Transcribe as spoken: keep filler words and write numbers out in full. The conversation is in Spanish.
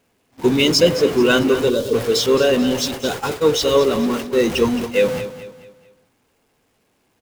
Comienza especulando que la profesora de música ha causado la muerte de Jong-eun.